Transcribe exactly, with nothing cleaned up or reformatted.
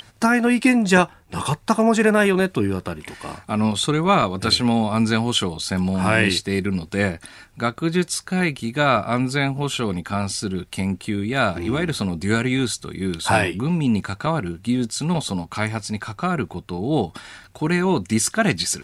対の意見じゃなかったかもしれないよねというあたりとか。あのそれは私も安全保障を専門にしているので、はい、学術会議が安全保障に関する研究や、うん、いわゆるそのデュアルユースというその軍民に関わる技術のその開発に関わることをこれをディスカレッジする、